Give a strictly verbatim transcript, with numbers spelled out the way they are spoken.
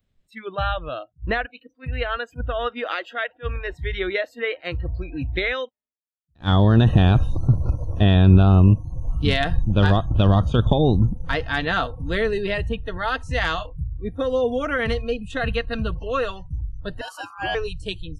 to lava. Now, to be completely honest with all of you, I tried filming this video yesterday and completely failed. Hour and a half, and um, yeah, the I, ro the rocks are cold. I I know. Literally, we had to take the rocks out. We put a little water in it, maybe try to get them to boil, but this is really taking